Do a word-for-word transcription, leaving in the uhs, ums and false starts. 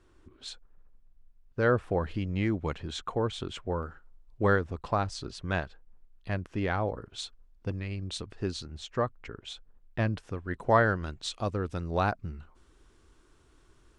Therefore he knew what his courses were, where the classes met, and the hours, the names of his instructors, and the requirements other than Latin.